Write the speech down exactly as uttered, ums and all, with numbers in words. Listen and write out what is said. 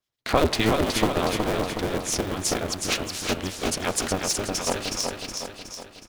Qualität und der letzte Konzert als Herzkranz des Reiches.